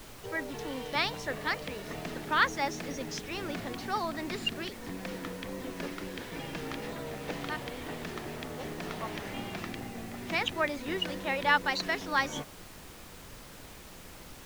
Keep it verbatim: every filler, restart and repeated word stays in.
For between banks or countries, the process is extremely controlled and discreet. Transport is usually carried out by specialized